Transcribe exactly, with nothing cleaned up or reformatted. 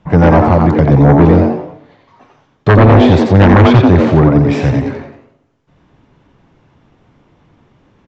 când era fabrica de mobile, tot venea și îmi spunea, mă, așa te-ai furat din biserică.